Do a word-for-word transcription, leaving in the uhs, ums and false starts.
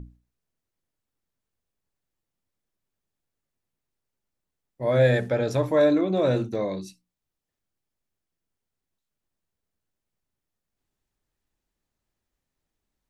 Oye, pero eso fue el uno o el dos.